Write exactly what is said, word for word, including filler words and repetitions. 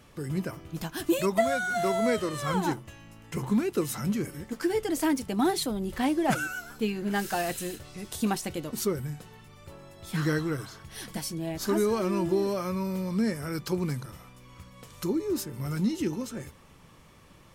見た見たろくメートルさんじゅうろくメートルさんじゅうやで。ろくメートルさんじゅうってマンションのにかいぐらいっていうなんかやつ聞きましたけどそうやねにかいぐらいです。私ねそれをあの棒あのねあれ飛ぶねんから。どういうせいまだにじゅうごさいや